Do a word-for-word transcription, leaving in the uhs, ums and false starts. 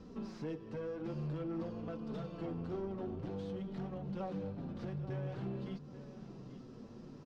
C'est elle que l'on matraque, que l'on poursuit, que l'on traque. C'est elle qui